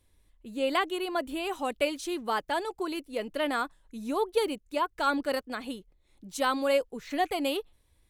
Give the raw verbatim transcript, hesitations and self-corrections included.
येलागिरीमध्ये हॉटेलची वातानुकूलित यंत्रणा योग्यरित्या काम करत नाही, ज्यामुळे उष्णतेने